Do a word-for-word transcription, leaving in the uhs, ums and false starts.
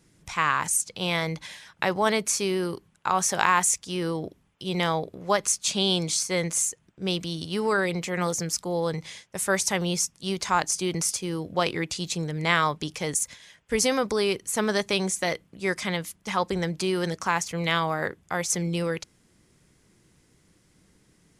past. And I wanted to also ask you, you know, what's changed since maybe you were in journalism school and the first time you you taught students to what you're teaching them now, because presumably some of the things that you're kind of helping them do in the classroom now are, are some newer.